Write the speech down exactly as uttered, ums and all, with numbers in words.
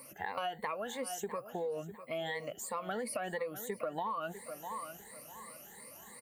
Uh, that was just super cool, and so I'm really sorry that it was super long.